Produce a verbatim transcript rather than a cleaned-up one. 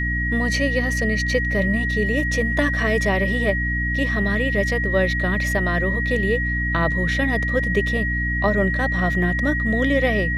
मुझे यह सुनिश्चित करने के लिए चिंता खाए जा रही है कि हमारी रजत वर्षगांठ समारोह के लिए आभूषण अद्भुत दिखें और उनका भावनात्मक मूल्य रहे।